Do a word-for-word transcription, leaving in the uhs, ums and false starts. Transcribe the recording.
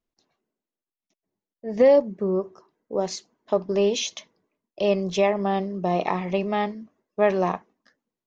The book was published in German by Ahriman Verlag.